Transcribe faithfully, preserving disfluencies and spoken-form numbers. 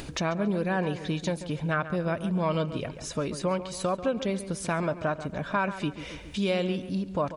Učavanju ranih hrišćanskih napeva i monodija. Svoj zvonki sopran često sama prati na harfi, vijeli i portalu.